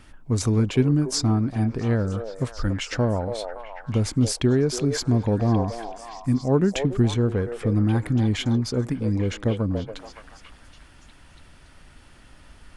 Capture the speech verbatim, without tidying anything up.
was the legitimate son and heir of Prince Charles, thus mysteriously smuggled off in order to preserve it from the machinations of the English government.